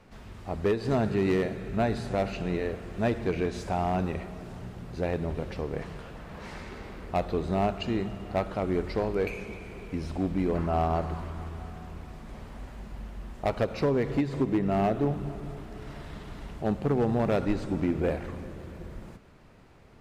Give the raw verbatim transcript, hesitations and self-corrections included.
A beznađe je najstrašnije, najteže stanje za jednoga čoveka. A to znači kakav je čovek izgubio nadu. A kad čovek izgubi nadu, on prvo mora da izgubi veru.